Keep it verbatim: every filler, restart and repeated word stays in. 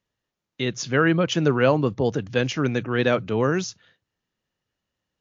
It's very much in the realm of both adventure and the great outdoors.